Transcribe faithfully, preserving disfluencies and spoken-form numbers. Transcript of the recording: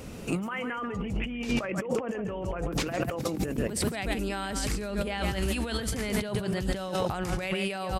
Mein Name ist G P, bei Doper than Dope, also bleibt auf dem What's cracking, y'all? It's your girl Gavin. You were listening to Doper than Dope on radio.